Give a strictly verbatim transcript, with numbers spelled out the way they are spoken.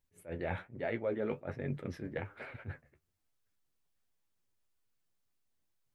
Está ya, ya igual ya lo pasé, entonces ya.